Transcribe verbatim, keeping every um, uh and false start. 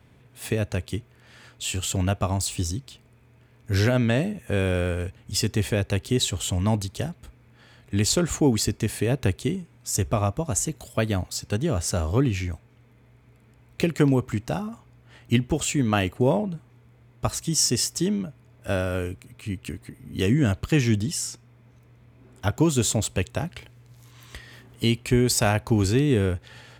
fait attaquer sur son apparence physique. Jamais euh, il s'était fait attaquer sur son handicap. Les seules fois où il s'était fait attaquer, c'est par rapport à ses croyances, c'est-à-dire à sa religion. Quelques mois plus tard, il poursuit Mike Ward parce qu'il s'estime euh, qu'il y a eu un préjudice à cause de son spectacle et que ça a causé euh,